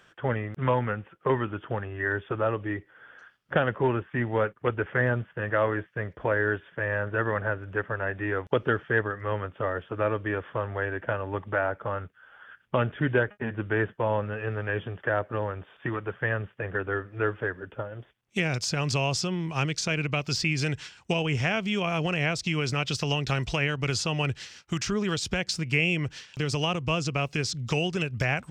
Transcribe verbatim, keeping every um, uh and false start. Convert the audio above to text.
twenty moments over the twenty years. So that'll be kind of cool to see what, what the fans think. I always think players, fans, everyone has a different idea of what their favorite moments are. So that'll be a fun way to kind of look back on on two decades of baseball in the in the nation's capital and see what the fans think are their their favorite times. Yeah, it sounds awesome. I'm excited about the season. While we have you, I want to ask you, as not just a longtime player, but as someone who truly respects the game, there's a lot of buzz about this Golden at Bat